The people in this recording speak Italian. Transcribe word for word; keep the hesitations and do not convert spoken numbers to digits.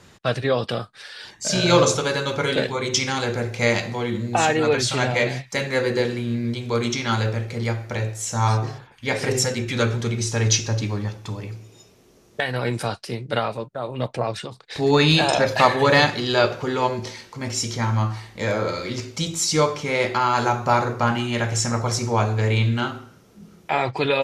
Patriota. Sì, io lo sto Eh, vedendo però in lingua ok. originale perché voglio- Ah, sono una lingua persona che originale. tende a vederli in lingua originale perché li apprezza, Sì, li apprezza sì. di più dal punto di vista recitativo gli attori. Eh no, infatti, bravo, bravo, un applauso. Poi, per favore, Eh, il, quello, come si chiama? Eh, il tizio che ha la barba nera che sembra quasi Wolverine. ah, quello